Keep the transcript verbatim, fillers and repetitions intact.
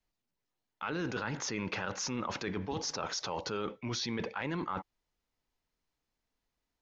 Alle dreizehn Kerzen auf der Geburtstagstorte muss sie mit einem Atmen